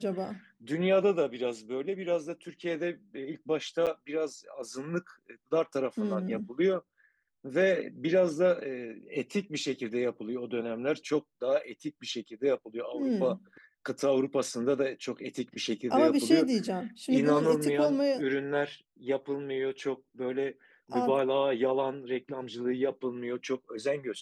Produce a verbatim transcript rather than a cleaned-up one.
acaba? Dünyada da biraz böyle, biraz da Türkiye'de ilk başta biraz azınlık dar tarafından hmm. yapılıyor ve biraz da etik bir şekilde yapılıyor. O dönemler çok daha etik bir şekilde yapılıyor. Avrupa hmm. kıta Avrupa'sında da çok etik bir şekilde Ama yapılıyor. Ama bir şey diyeceğim. Şimdi İnanılmayan olmaya... ürünler yapılmıyor. Çok böyle mübalağa, yalan reklamcılığı yapılmıyor. Çok özen gösteriyor.